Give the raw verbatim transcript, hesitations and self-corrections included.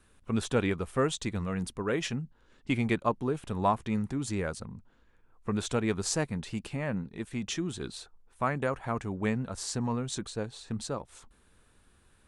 From the study of the first, he can learn inspiration. He can get uplift and lofty enthusiasm. From the study of the second, he can, if he chooses, find out how to win a similar success himself.